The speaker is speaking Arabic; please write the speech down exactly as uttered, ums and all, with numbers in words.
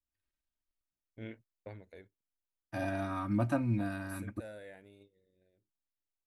امم فاهمك، ايوه. آه، عامة. آه، بس أنا انت كنت يعني